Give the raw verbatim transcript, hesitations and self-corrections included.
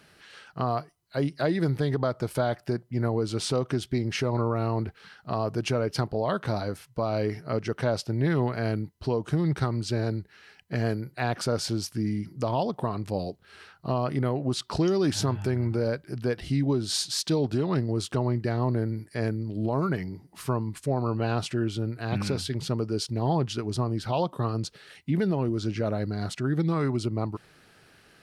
Uh, I, I even think about the fact that, you know, as Ahsoka's being shown around uh, the Jedi Temple archive by uh, Jocasta Nu, and Plo Koon comes in and accesses the the holocron vault, uh, you know, it was clearly something that that he was still doing, was going down and and learning from former masters and accessing mm. some of this knowledge that was on these holocrons, even though he was a Jedi Master, even though he was a member.